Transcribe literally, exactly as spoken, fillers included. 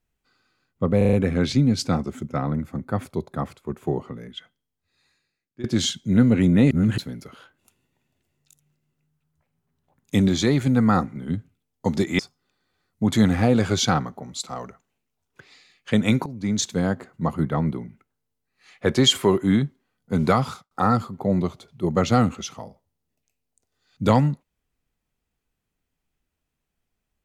waarbij de herziene statenvertaling van kaft tot kaft wordt voorgelezen. Dit is nummer negenentwintig. In de zevende maand nu, op de eerste, moet u een heilige samenkomst houden. Geen enkel dienstwerk mag u dan doen. Het is voor u een dag aangekondigd door bazuingeschal. Dan